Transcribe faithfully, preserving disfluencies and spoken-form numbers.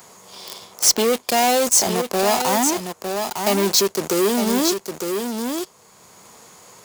Spirit guides, ano po ang energy today ni